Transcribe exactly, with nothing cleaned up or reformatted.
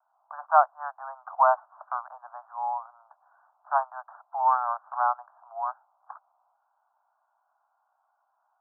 When it's out here doing quests for individuals and trying to explore our surroundings some more.